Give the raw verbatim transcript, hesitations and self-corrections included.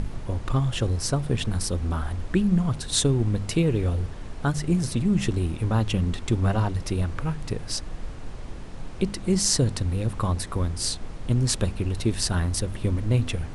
or partial selfishness of man be not so material as is usually imagined to morality and practice, it is certainly of consequence in the speculative science of human nature.